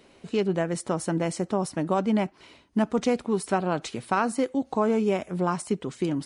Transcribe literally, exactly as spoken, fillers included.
hiljadu devetsto osamdeset osme. godine na početku stvaralačke faze u kojoj je vlastitu filmsku